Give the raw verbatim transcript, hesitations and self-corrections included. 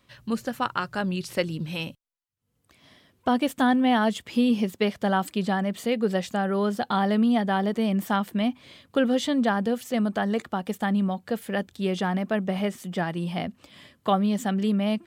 मुस्तफ़ा आका मीर सलीम हैं। पाकिस्तान में आज भी हिज़्ब इख्तलाफ की जानिब से गुज़श्ता रोज़ आलमी अदालत इंसाफ में कुलभूषण जाधव से मुतल्लिक़ पाकिस्तानी मौक़िफ़ रद्द किए जाने पर बहस जारी है। कौमी असम्बली में